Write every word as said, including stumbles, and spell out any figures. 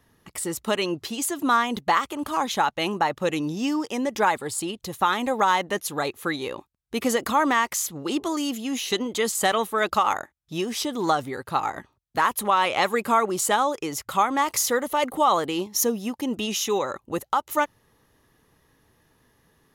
X is putting peace of mind back in car shopping by putting you in the driver's seat to find a ride that's right for you. Because at CarMax, we believe you shouldn't just settle for a car. You should love your car. That's why every car we sell is CarMax certified quality, so you can be sure with upfront...